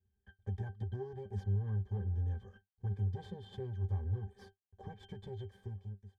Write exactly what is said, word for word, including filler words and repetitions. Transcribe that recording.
Adaptability is more important than ever. When conditions change without notice, quick strategic thinking is